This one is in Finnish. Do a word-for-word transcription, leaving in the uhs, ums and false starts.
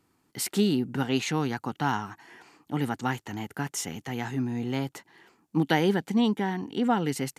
Ski, Brichot ja Cottard olivat vaihtaneet katseita ja hymyilleet, mutta eivät niinkään ivallisesti